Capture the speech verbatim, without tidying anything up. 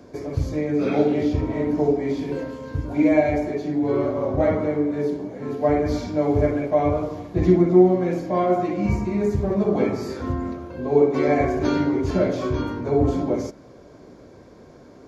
Some sins of omission and commission. We ask that you would uh, wipe them as, as white as snow, Heavenly Father, that you would throw them as far as the east is from the west. Lord, we ask that you would touch those who are